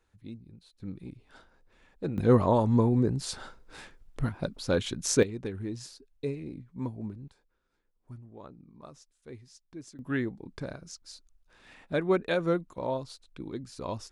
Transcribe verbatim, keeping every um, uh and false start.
convenience to me. And there are moments, perhaps I should say there is a moment, when one must face disagreeable tasks, at whatever cost to exhaust